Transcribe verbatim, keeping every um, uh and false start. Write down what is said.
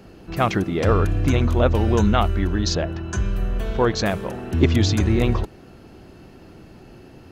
Counter the error, the ink level will not be reset. For example, if you see the ink